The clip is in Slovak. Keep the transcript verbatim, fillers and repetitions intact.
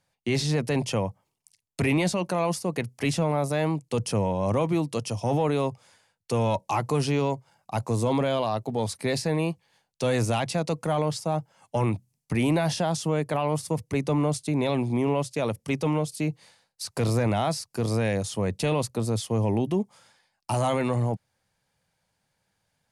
Ježiš je ten, čo priniesol kráľovstvo, keď prišiel na zem, to, čo robil, to, čo hovoril, to, ako žil, ako zomrel a ako bol vzkriesený, to je začiatok kráľovstva. On prináša svoje kráľovstvo v prítomnosti, nielen v minulosti, ale v prítomnosti, skrze nás, skrze svoje telo, skrze svojho ľudu a zároveň ho